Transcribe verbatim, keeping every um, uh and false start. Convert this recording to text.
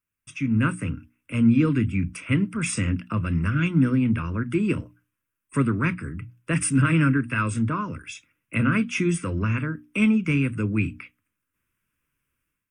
you nothing and yielded you ten percent of a nine million dollar deal. For the record, that's nine hundred thousand dollars, and I choose the latter any day of the week.